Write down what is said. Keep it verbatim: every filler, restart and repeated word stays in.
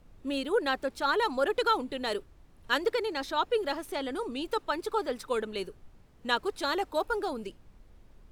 మీరు నాతో చాలా మొరటుగా ఉంటున్నారు, అందుకని నా షాపింగ్ రహస్యాలను మీతో పంచుకోదలుచుకోవడం లేదు. నాకు చాలా కోపంగా ఉంది.